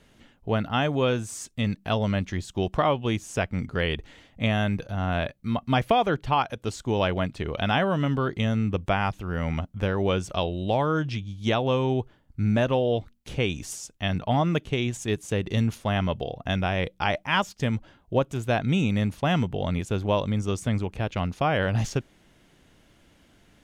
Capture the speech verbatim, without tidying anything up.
when I was in elementary school, probably second grade, and uh, m- my father taught at the school I went to, and I remember in the bathroom there was a large yellow metal case, and on the case it said inflammable, and I, I asked him, what does that mean, inflammable? And he says, well, it means those things will catch on fire. And I said,